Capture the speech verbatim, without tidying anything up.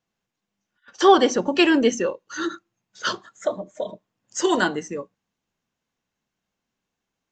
そうですよ、こけるんですよ。そうそうそう。そうなんですよ。